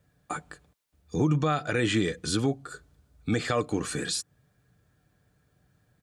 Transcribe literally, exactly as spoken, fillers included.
Hudba, režie, zvuk Michal Kurfiřt.